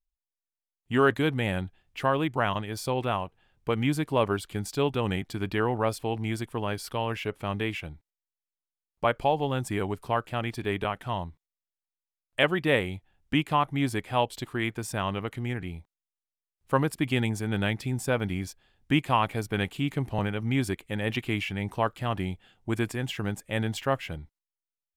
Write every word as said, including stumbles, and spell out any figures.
You're a Good Man, Charlie Brown is sold out, but music lovers can still donate to the Darryl Rusfold Music for Life Scholarship Foundation. By Paul Valencia with Clark County Today dot com. Every day, Beacock Music helps to create the sound of a community. From its beginnings in the nineteen seventies, Beacock has been a key component of music and education in Clark County with its instruments and instruction.